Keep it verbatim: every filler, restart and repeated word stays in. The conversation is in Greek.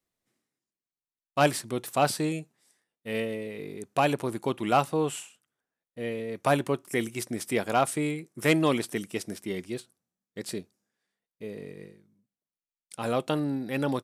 Πάλι στην πρώτη φάση, ε, πάλι από δικό του λάθος, ε, πάλι πρώτη τελική στην εστία γράφει. Δεν είναι όλες οι τελικές στην εστία ίδιες, έτσι. Ε, αλλά όταν ένα